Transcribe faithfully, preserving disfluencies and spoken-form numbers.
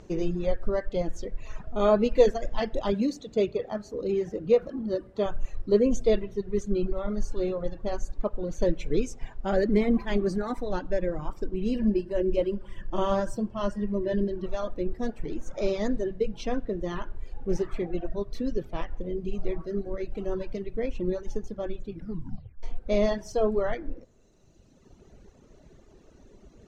The uh, correct answer, uh, because I, I, I used to take it absolutely as a given that uh, living standards had risen enormously over the past couple of centuries, uh, that mankind was an awful lot better off, that we'd even begun getting uh, some positive momentum in developing countries, and that a big chunk of that was attributable to the fact that indeed there'd been more economic integration really since about eighteen hundred. And so we're